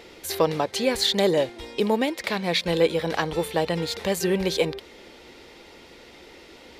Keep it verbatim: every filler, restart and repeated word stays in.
Von Matthias Schnelle. Im Moment kann Herr Schnelle Ihren Anruf leider nicht persönlich entgegennehmen.